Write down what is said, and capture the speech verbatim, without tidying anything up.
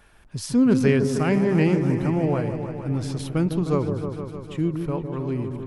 As soon as they had signed their names and come away, and the suspense was over, Jude felt relieved.